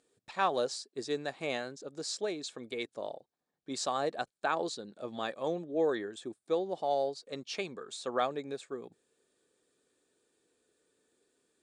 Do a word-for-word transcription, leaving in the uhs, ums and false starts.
The palace is in the hands of the slaves from Gaethal, beside a thousand of my own warriors who fill the halls and chambers surrounding this room.